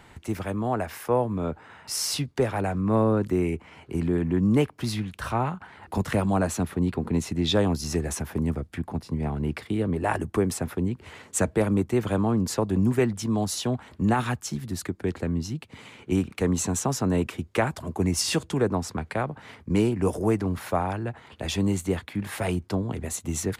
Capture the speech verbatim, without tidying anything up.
C'était vraiment la forme super à la mode et, et le, le nec plus ultra, contrairement à la symphonie qu'on connaissait déjà, et on se disait la symphonie on va plus continuer à en écrire, mais là le poème symphonique, ça permettait vraiment une sorte de nouvelle dimension narrative de ce que peut être la musique. Et Camille Saint-Saëns en a écrit quatre. On connaît surtout la danse macabre, mais le Rouet d'Omphale, la Jeunesse d'Hercule, Phaéton, et bien c'est des œuvres